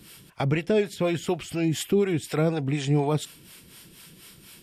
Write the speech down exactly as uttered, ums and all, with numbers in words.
обретают свою собственную историю страны Ближнего Востока.